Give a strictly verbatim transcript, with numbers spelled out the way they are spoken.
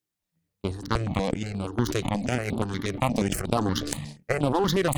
tanto y nos gusta y contar, con el que tanto disfrutamos. Eh, nos vamos a ir a